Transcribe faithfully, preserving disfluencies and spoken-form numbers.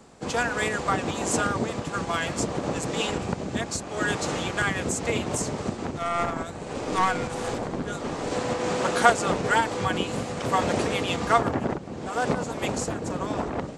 generated by these uh, wind turbines is being exported to the United States uh, on because of grant money from the Canadian government. Now that doesn't make sense at all.